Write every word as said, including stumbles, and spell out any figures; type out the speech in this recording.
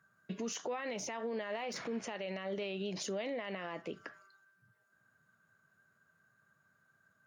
Gipuzkoan ezaguna da hezkuntzaren alde egin zuen lanagatik.